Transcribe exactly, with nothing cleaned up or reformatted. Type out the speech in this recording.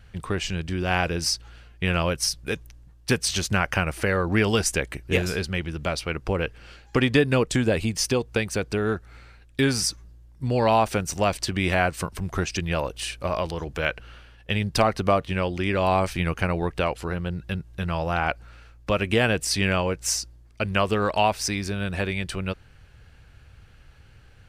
and Christian to do that is, you know, it's it, it's just not kind of fair or realistic. Yes. is, is maybe the best way to put it. But he did note too that he still thinks that there is more offense left to be had from from Christian Yelich uh, a little bit. And he talked about, you know, lead off, you know, kind of worked out for him and, and, and all that. But again, it's, you know, it's another off season and heading into another